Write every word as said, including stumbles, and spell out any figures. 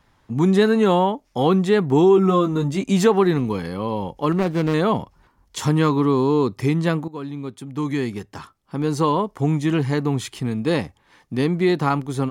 문제는요, 언제 뭘 넣었는지 잊어버리는 거예요. 얼마 전에요, 저녁으로 된장국 얼린 것 좀 녹여야겠다 하면서 봉지를 해동시키는데 냄비에 담고선